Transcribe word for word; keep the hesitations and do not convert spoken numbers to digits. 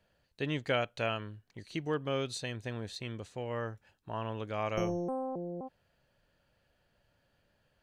Then you've got um, your keyboard modes, same thing we've seen before, mono, legato.